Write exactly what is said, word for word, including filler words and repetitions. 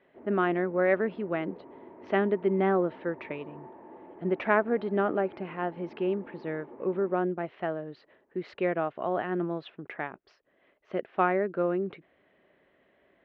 The miner, wherever he went, sounded the knell of fur trading, and the trapper did not like to have his game preserve overrun by fellows who scared off all animals from traps, set fire going to